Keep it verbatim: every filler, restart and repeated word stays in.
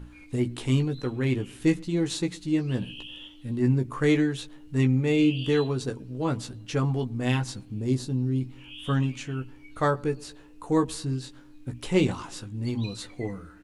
They came at the rate of fifty or sixty a minute, and in the craters they made there was at once a jumbled mass of masonry, furniture, carpets, corpses, a chaos of nameless horror.